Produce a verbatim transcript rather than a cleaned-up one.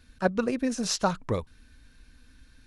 I believe he's a stockbroker.